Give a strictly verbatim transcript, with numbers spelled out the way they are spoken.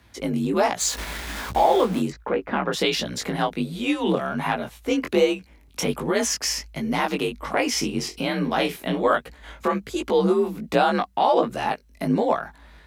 in the U S. All of these great conversations can help you learn how to think big, take risks, and navigate crises in life and work from people who've done all of that and more.